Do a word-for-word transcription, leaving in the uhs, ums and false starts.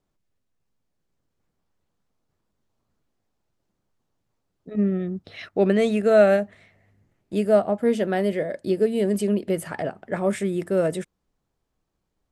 嗯，我们的一个一个 operation manager，一个运营经理被裁了，然后是一个就是